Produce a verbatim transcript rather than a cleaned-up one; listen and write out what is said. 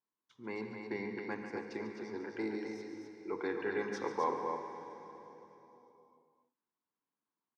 Main paint manufacturing facility is located in Sao Paulo.